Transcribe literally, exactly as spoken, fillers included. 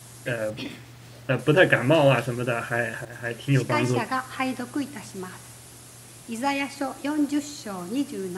呃呃不太感冒啊什么的，还还还挺有帮助。司会者が拝読いたします。イザヤ書よんじゅっ章にじゅうなな